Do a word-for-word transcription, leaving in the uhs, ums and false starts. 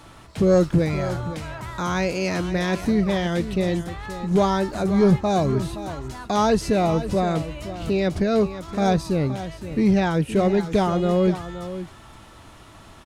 program. I am Matthew Harrington, one of your hosts. Also from Camp Hill, Hudson, we have Joe McDonald,